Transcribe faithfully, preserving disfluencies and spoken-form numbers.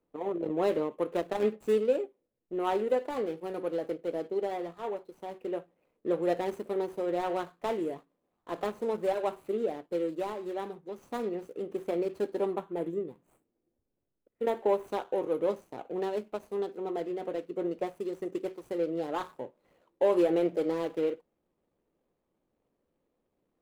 No, me muero, porque acá en Chile no hay huracanes. Bueno, por la temperatura de las aguas, tú sabes que los, los huracanes se forman sobre aguas cálidas. Acá somos de agua fría, pero ya llevamos dos años en que se han hecho trombas marinas. Una cosa horrorosa. Una vez pasó una tromba marina por aquí, por mi casa, y yo sentí que esto se venía abajo. Obviamente nada que ver.